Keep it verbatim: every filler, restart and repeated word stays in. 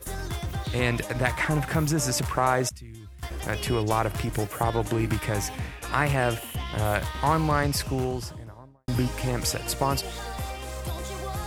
And that kind of comes as a surprise to uh, to a lot of people, probably because I have uh, online schools and online boot camps that sponsor